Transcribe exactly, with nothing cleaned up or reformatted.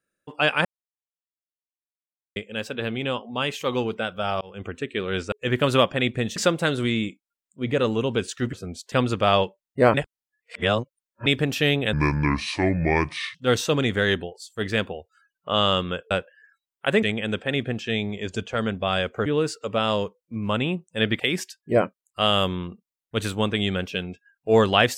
I, I and I said to him, you know, my struggle with that vow in particular is that it becomes about penny pinching. Sometimes we we get a little bit scrupulous and it comes about yeah. penny pinching, and then there's so much. There are so many variables. For example, um, that I think and the penny pinching is determined by a populace about money and it be cased. Yeah. Um, which is one thing you mentioned, or lifestyle.